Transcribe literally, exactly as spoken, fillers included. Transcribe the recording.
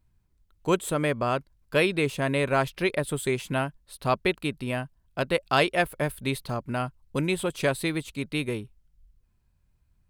ਕੁਝ ਸਮੇਂ ਬਾਅਦ, ਕਈ ਦੇਸ਼ਾਂ ਨੇ ਰਾਸ਼ਟਰੀ ਐਸੋਸੀਏਸ਼ਨਾਂ ਸਥਾਪਿਤ ਕੀਤੀਆਂ ਅਤੇ ਆਈ ਐੱਫ ਐੱਫ ਦੀ ਸਥਾਪਨਾ ਉੱਨੀ ਸੌ ਛਿਆਸੀ ਵਿੱਚ ਕੀਤੀ ਗਈ।